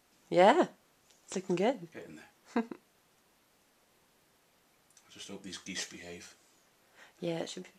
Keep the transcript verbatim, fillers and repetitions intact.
Yeah, it's looking good. Getting there. I just hope these geese behave. Yeah, it should be